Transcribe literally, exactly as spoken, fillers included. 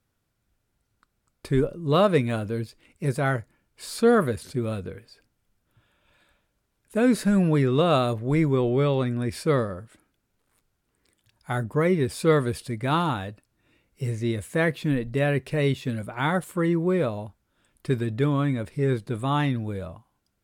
to loving others is our service to others. Those whom we love, we will willingly serve. Our greatest service to God is the affectionate dedication of our free will to the doing of His divine will.